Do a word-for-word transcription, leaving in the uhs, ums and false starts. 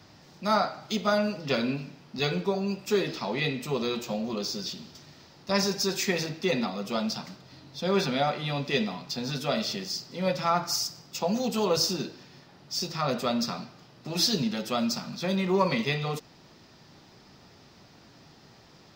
那一般人人工最讨厌做的是重复的事情，但是这却是电脑的专长。所以为什么要应用电脑程式撰写？因为它重复做的事是它的专长，不是你的专长。所以你如果每天都